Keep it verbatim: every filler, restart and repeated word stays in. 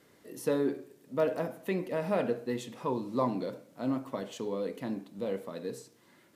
So, but I think I heard that they should hold longer. I'm not quite sure, I can't verify this.